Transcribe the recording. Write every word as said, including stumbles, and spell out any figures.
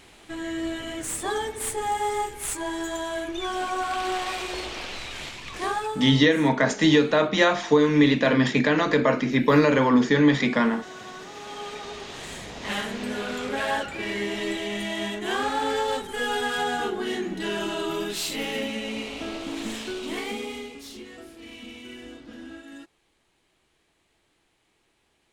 Guillermo Castillo Tapia fue un militar mexicano que participó en la Revolución Mexicana.